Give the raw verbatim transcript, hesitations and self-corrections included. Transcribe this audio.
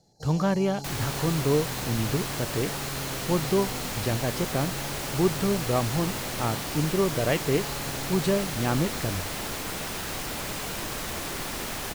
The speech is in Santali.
ᱴᱷᱚᱸᱜᱟ ᱨᱮᱭᱟᱜ ᱰᱷᱟᱠᱚᱱ ᱫᱚ ᱩᱱᱤ ᱫᱩᱲᱩᱵ ᱠᱟᱛᱮ ᱯᱚᱫᱢᱚ ᱡᱟᱸᱜᱟ ᱪᱮᱛᱟᱱ ᱵᱩᱫᱫᱷᱚ, ᱵᱨᱟᱦᱢᱚᱬ ᱟᱨ ᱤᱱᱫᱨᱚ ᱫᱟᱨᱟᱭ ᱛᱮ ᱯᱩᱡᱟᱹᱭ ᱧᱟᱢ ᱮᱫ ᱠᱟᱱᱟ ᱾